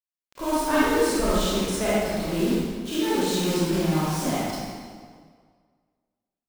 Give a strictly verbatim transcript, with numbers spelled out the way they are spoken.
Of course, I don't suppose she expected to be. She knows she wasn't being upset.